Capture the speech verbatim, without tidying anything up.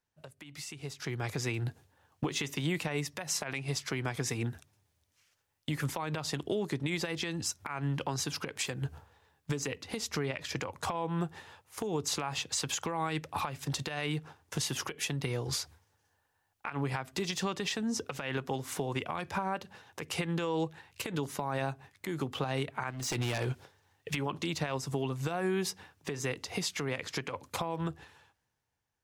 of B B C History magazine, which is the U K's best-selling history magazine. You can find us in all good newsagents and on subscription. Visit historyextra.com forward slash subscribe hyphen today for subscription deals. And we have digital editions available for the iPad, the Kindle, Kindle Fire, Google Play and Zinio. If you want details of all of those, visit historyextra.com